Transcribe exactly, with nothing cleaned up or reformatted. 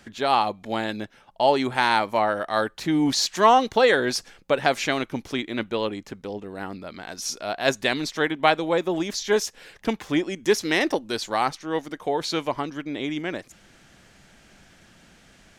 job when all you have are are two strong players, but have shown a complete inability to build around them, as uh, as demonstrated by the way the Leafs just completely dismantled this roster over the course of one hundred eighty minutes.